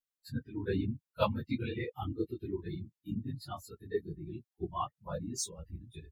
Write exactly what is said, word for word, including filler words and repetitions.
ത്തിലൂടെയും കമ്മിറ്റികളിലെ അംഗത്വത്തിലൂടെയും Indian ശാസ്ത്രത്തിന്റെ ഗതിയിൽ കുമാർ വലിയ സ്വാധീനം ചെലുത്തി.